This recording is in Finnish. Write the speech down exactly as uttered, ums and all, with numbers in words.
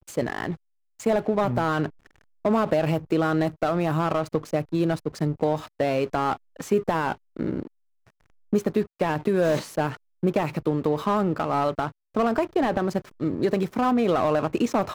itsenään. Siellä kuvataan mm. omaa perhetilannetta, omia harrastuksia, kiinnostuksen kohteita, sitä, mistä tykkää työssä, mikä ehkä tuntuu hankalalta. Tavallaan kaikki nämä tämmöiset jotenkin framilla olevat isot